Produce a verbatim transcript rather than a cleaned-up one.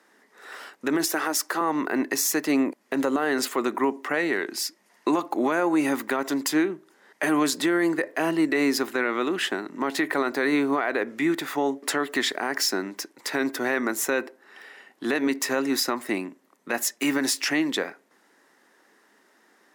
The minister has come and is sitting in the lines for the group prayers. Look where we have gotten to. It was during the early days of the revolution. Martir Kalantari, who had a beautiful Turkish accent, turned to him and said, "Let me tell you something that's even stranger.